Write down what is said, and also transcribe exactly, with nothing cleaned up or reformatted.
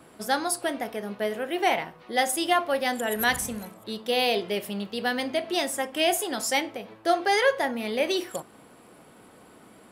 Nos damos cuenta que don Pedro Rivera la sigue apoyando al máximo y que él definitivamente piensa que es inocente. Don Pedro también le dijo